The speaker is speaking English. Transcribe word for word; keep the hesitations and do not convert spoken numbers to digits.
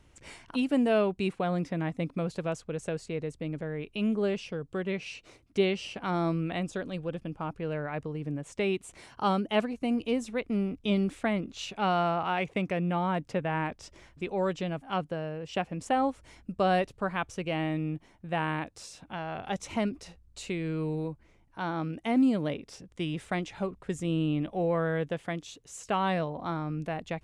Even though beef Wellington, I think most of us would associate as being a very English or British dish, um, and certainly would have been popular, I believe, in the States, um, everything is written in French. Uh, I think a nod to that, the origin of, of the chef himself, but perhaps, again, that uh, attempt to Um, emulate the French haute cuisine or the French style um, that Jacques